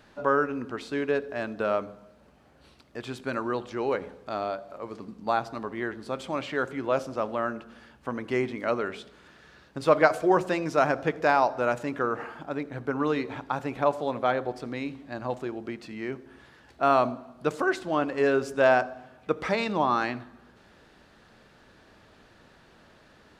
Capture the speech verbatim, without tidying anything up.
bird and pursued it, and um, it's just been a real joy uh, over the last number of years. And so I just want to share a few lessons I've learned from engaging others. And so I've got four things I have picked out that I think are, I think have been really, I think, helpful and valuable to me, and hopefully will be to you. Um, the first one is that the pain line